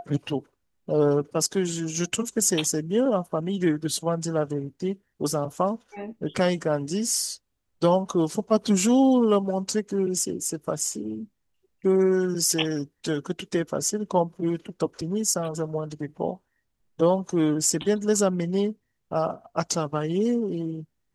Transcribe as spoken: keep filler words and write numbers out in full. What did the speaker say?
plutôt. Euh, parce que je, je trouve que c'est, c'est bien en famille de, de souvent dire la vérité aux enfants Ouais. euh, quand ils grandissent. Donc, euh, faut pas toujours leur montrer que c'est, c'est facile, que c'est, que tout est facile, qu'on peut tout obtenir sans un moindre effort. Donc, euh, c'est bien de les amener à, à travailler